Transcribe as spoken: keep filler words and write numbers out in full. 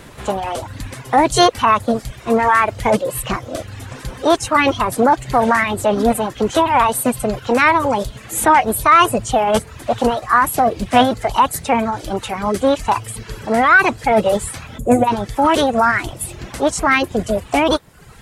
area, O G Packing, and Marotta Produce Company. Each one has multiple lines that are using a computerized system that can not only sort and size the cherries, but can also grade for external and internal defects. In Marotta Produce, we're running forty lines. Each line can do thirty